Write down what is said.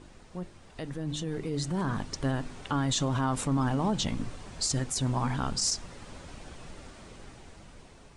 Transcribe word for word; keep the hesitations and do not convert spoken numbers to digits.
What adventure is that that I shall have for my lodging? Said Sir Marhaus.